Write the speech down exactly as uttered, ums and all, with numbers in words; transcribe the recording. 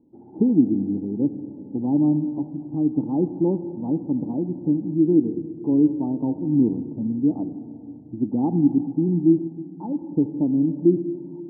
Königen die Rede, wobei man auf die Zahl drei schloss, weil von drei Geschenken die Rede ist. Gold, Weihrauch und Myrrhe, kennen wir alle. Diese Gaben, die beziehen sich alttestamentlich